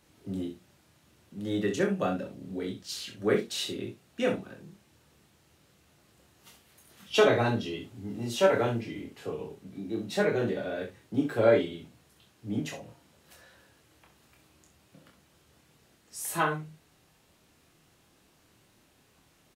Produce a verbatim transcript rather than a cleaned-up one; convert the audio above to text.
你你的砧板的位置位置变完。下的感觉，下的感觉と下的感觉你可以明确。三。